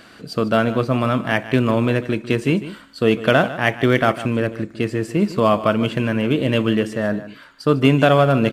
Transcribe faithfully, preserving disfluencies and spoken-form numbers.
So దానికోసం మనం active now మీద క్లిక్ చేసి సో ఇక్కడ యాక్టివేట్ ఆప్షన్ మీద క్లిక్ చేసేసి సో ఆ పర్మిషన్ అనేవి ఎనేబుల్ చేసేయాలి. సో దీని తర్వాత